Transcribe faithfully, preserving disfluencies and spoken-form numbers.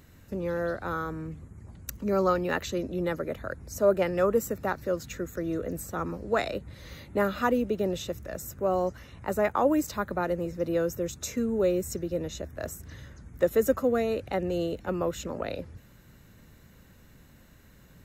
when you're um, you're alone, you actually, you never get hurt. So again, notice if that feels true for you in some way. Now, how do you begin to shift this? Well, as I always talk about in these videos, there's two ways to begin to shift this: the physical way and the emotional way.